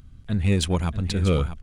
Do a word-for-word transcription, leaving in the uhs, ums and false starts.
And here's what happened to her.